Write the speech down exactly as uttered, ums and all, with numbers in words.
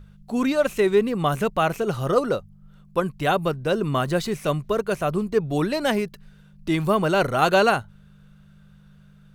Courier सेवेनी माझं parcel हरवलं पण त्याबद्दल माझ्याशी संपर्क साधून ते बोलले नाहीत तेव्हा मला राग आला.